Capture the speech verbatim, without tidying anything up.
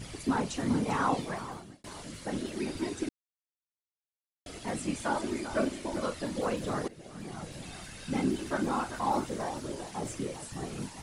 It's my turn now, but he repented. As he saw the reproachful look the boy darted on him. Then he forgot all to that as he exclaimed,